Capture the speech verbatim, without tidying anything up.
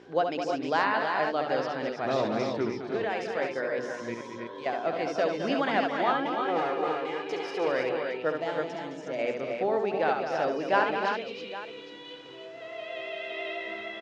What makes you laugh? I love those kind of questions. No, me too. Good icebreakers. Yeah, okay, so we want to have one more romantic story for Valentine's Day before we go. So we got to